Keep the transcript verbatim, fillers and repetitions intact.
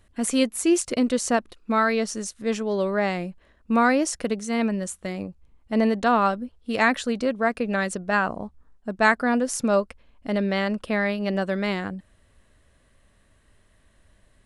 As he had ceased to intercept Marius's visual array, Marius could examine this thing, and in the daub he actually did recognize a battle, a background of smoke, and a man carrying another man.